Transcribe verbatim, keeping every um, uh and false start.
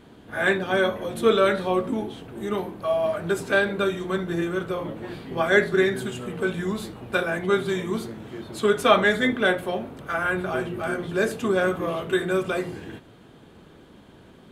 and I also learned how to, you know, uh, understand the human behavior, the wired brains which people use, the language they use. So it's an amazing platform, and I, I am blessed to have uh, trainers like